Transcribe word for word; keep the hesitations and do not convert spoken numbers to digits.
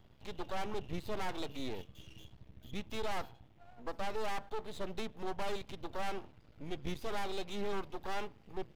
की दुकान में भीषण आग लगी है। बीती रात बता दें आपको कि संदीप मोबाइल की दुकान में भीषण आग लगी है और दुकान में